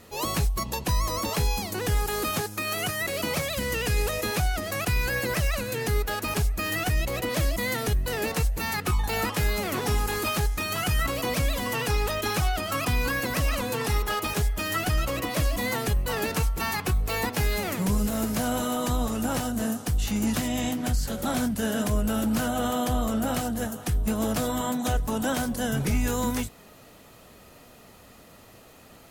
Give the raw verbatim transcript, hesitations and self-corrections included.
Yoram g'arb bo'landi biyom